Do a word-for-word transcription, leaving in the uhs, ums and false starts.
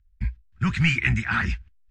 Look me in the eye.